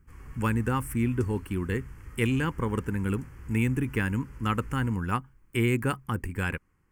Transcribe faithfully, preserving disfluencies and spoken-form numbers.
വനിതാ ഫീൽഡ് ഹോക്കിയുടെ എല്ലാ പ്രവർത്തനങ്ങളും നിയന്ത്രിക്കാനും നടത്താനുമുള്ള ഏക അധികാരം.